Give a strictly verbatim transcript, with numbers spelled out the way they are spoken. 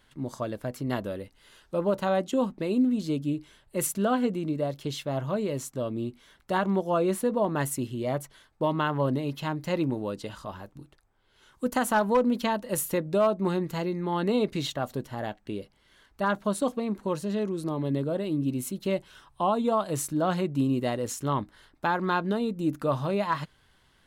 مخالفتی نداره و با توجه به این ویژگی اصلاح دینی در کشورهای اسلامی در مقایسه با مسیحیت با موانع کمتری مواجه خواهد بود. او تصور می‌کرد استبداد مهمترین مانع پیشرفت و ترقیه. در پاسخ به این پرسش روزنامه‌نگار انگلیسی که آیا اصلاح دینی در اسلام بر مبنای دیدگاه‌های اح...